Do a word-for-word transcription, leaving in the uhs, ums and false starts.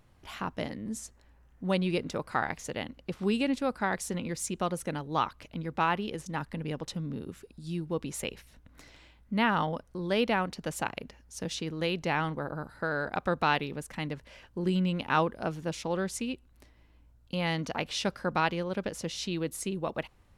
happens when you get into a car accident. If we get into a car accident, your seatbelt is going to lock and your body is not going to be able to move. You will be safe. Now, lay down to the side. So she laid down where her, her upper body was kind of leaning out of the shoulder seat. And I shook her body a little bit so she would see what would happen.